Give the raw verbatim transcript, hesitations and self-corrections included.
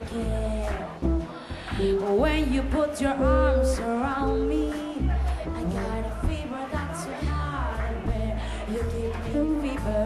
When you put your arms around me, I got a fever that's so hard to bear. You give me fever.